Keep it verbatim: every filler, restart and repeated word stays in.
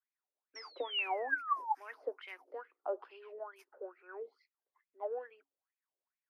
Mister Noun, more subjective, occasionally pronounced, normally